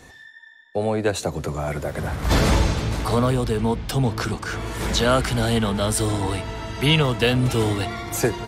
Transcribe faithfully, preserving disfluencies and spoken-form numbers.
思い出したことがあるだけだ。この世で最も黒く邪悪な絵の謎を追い、美の殿堂へ。